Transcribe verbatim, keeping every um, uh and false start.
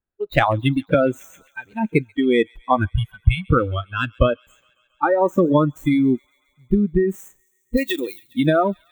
a little challenging because, I mean, I can do it on a piece of paper and whatnot, but I also want to do this digitally, you know?